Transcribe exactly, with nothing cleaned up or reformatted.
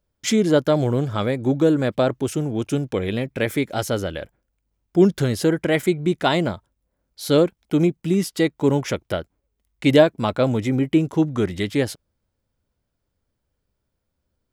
उशीर जाता म्हणून हांवें गुगल मॅपार पसून वचून पळयलें ट्रॅफिक आसा जाल्यार. पूण थंयसर ट्रॅफिकबी कांय ना. सर, तुमी प्लीज चॅक करूंक शकतात. कित्याक, म्हाका म्हजी मिटींग खूब गरजेची आसा.